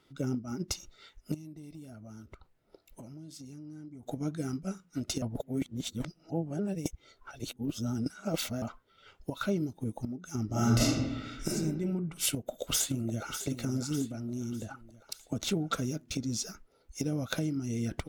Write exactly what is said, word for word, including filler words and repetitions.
okugamba nti ngenda eri abantu. Omwezi yaŋŋambye okubagamba nti obalale alikuzaanaafa. Wakayima kwe kumugamba nti nze ndi muddusi okukusinga, leka nze mba ŋŋenda. Wakiwuka yakkiriza era Wakayima ye yatu